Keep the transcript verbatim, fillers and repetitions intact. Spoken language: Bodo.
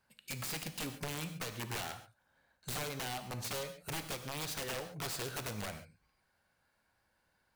executive-नि बायदिब्ला जयना मोनसे रिटेकनि सायाव गोसो होदोंमोन।